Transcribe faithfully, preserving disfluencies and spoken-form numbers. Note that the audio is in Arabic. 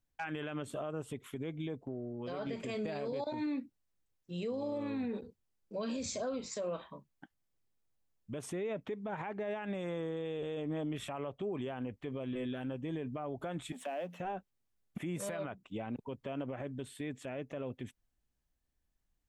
يعني لمس قرصك في رجلك اه ده ورجلك كان التهبت و... يوم آه. يوم وحش قوي بصراحة. بس هي بتبقى حاجة يعني م- مش على طول، يعني بتبقى ال- الاناديل البحر، وكانش ساعتها في اه. سمك، يعني كنت انا بحب الصيد ساعتها لو